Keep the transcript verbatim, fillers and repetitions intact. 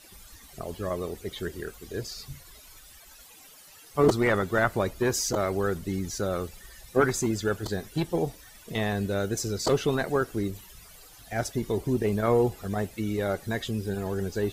I'll draw a little picture here for this. Suppose we have a graph like this uh, where these uh, vertices represent people, and uh, this is a social network. We've asked people who they know. There might be uh, connections in an organization